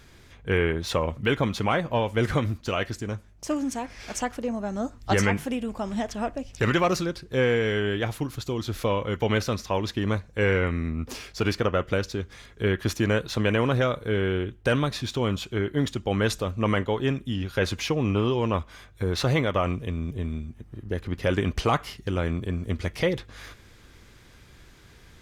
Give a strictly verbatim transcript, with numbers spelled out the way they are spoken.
Øh, så velkommen til mig, og velkommen til dig, Christina. Tusind tak, og tak fordi jeg må være med. Og jamen, tak fordi du er kommet her til Holbæk. Jamen det var da så lidt. Øh, jeg har fuld forståelse for øh, borgmesterens travle schema, øh, så det skal der være plads til. Øh, Christina, som jeg nævner her, øh, Danmarks historiens øh, yngste borgmester. Når man går ind i receptionen nedenunder, øh, så hænger der en, en, en, hvad kan vi kalde det, en plak eller en, en, en plakat,